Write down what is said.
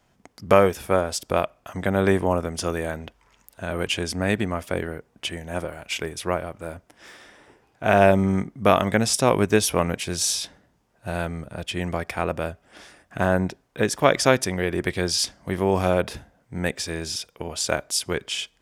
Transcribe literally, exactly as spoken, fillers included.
both first, but I'm going to leave one of them till the end, uh, which is maybe my favourite tune ever, actually. It's right up there. Um, but I'm going to start with this one, which is um, a tune by Calibre. And it's quite exciting, really, because we've all heard mixes or sets which